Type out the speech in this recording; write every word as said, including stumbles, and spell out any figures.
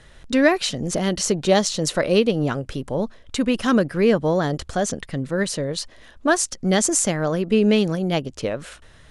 Directions and suggestions for aiding young people to become agreeable and pleasant conversers must necessarily be mainly negative.